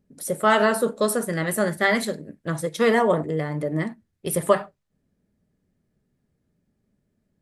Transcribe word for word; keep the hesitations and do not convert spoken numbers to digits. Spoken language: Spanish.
Se fue a agarrar sus cosas en la mesa donde estaban ellos, nos echó el agua, ¿la entendés? Y se fue.